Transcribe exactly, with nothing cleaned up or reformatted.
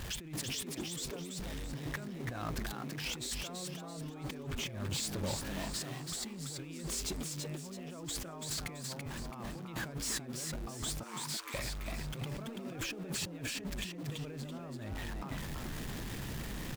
štyridsaťštyri ústavy, kandidát, ktorý ešte stále má dvojité občianstvo, sa musí zriecť iného než austrálskeho a ponechať si len austrálske. Toto pravidlo je všeobecne všetkým dobre známe.